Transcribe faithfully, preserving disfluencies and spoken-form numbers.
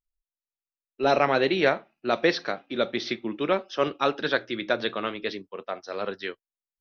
La ramaderia, la pesca i la piscicultura són altres activitats econòmiques importants a la regió.